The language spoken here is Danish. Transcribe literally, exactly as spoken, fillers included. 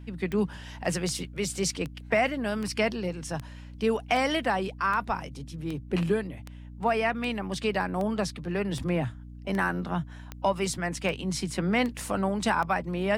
Kan du, altså hvis, hvis det skal batte noget med skattelettelser, det er jo alle, der er i arbejde, de vil belønne. Hvor jeg mener måske, der er nogen, der skal belønnes mere end andre. Og hvis man skal have incitament for nogen til at arbejde mere,